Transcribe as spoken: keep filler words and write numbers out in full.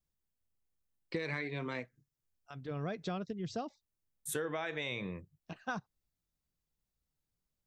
Good. How you doing, Mike? I'm doing right. Jonathan, yourself? Surviving.